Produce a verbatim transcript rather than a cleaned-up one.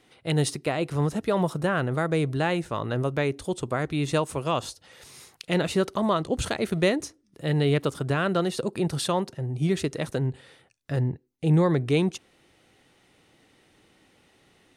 En eens te kijken van wat heb je allemaal gedaan en waar ben je blij van en wat ben je trots op, waar heb je jezelf verrast. En als je dat allemaal aan het opschrijven bent en je hebt dat gedaan, dan is het ook interessant. En hier zit echt een, een enorme game